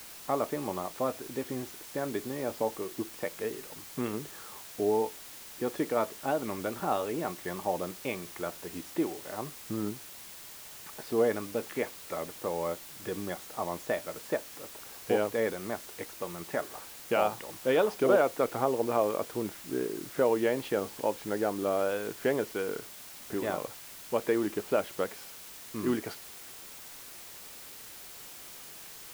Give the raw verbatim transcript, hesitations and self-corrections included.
alla filmerna, för att det finns ständigt nya saker att upptäcka i dem. Mm. Och jag tycker att även om den här egentligen har den enklaste historien, mm. så är den berättad på det mest avancerade sättet. Och ja. det är den mest experimentella ja. av dem. Jag älskar och, det att, att det handlar om det här att hon får gentjänst av sina gamla fängelsepolare. Ja. Och att det är olika flashbacks. Mm. Olika